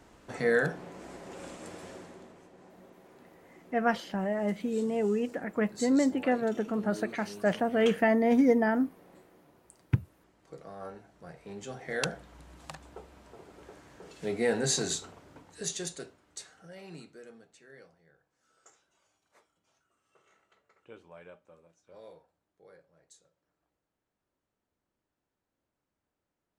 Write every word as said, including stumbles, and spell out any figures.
Hair. Efallai aeth hi newid ac wedyn mynd i gerdded o gwmpas y castell ar ei phen ei hunan. Put on my angel hair. And again, this is this is just a tiny bit of material here. It does light up though, that stuff. Oh, boy, it lights up.